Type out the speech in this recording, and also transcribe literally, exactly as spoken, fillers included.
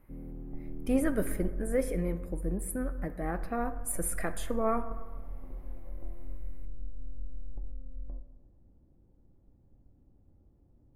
Diese befinden sich in den Provinzen Alberta, Saskatchewan